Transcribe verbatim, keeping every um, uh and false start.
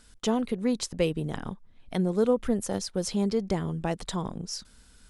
John could reach the baby now, and the little princess was handed down by the tongs.